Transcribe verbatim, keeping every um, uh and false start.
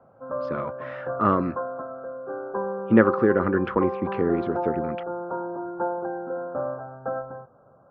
So, um, he never cleared one hundred twenty-three carries or thirty-one targets.